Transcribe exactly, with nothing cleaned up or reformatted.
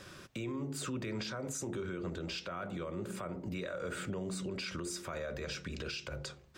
Im zu den Schanzen gehörenden Stadion fanden die Eröffnungs- und Schlussfeier der Spiele statt.